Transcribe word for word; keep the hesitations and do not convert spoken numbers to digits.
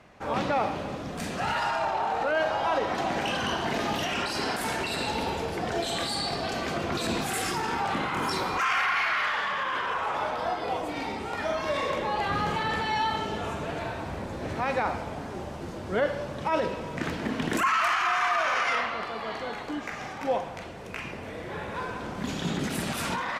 Angkat. Tarik. Angkat. Red. Allez. Touche. Toi.